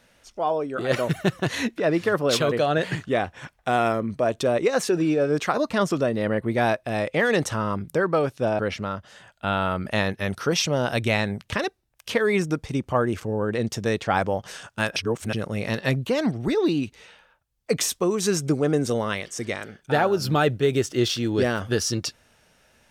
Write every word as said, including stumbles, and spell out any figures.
swallow your yeah. idol. Yeah, be careful, everybody. Choke on it. Yeah. Um, but uh, yeah, so the uh, the tribal council dynamic, we got uh, Aaron and Tom. They're both uh, Krishma. Um, and, and Krishma, again, kind of carries the pity party forward into the tribal, uh, and again, really exposes the women's alliance again. That um, was my biggest issue with yeah. this. Int-